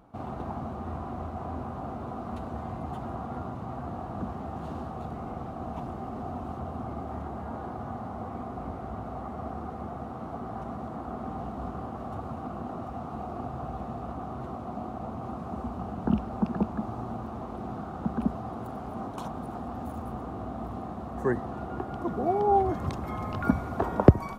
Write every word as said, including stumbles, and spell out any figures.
Free. Good boy.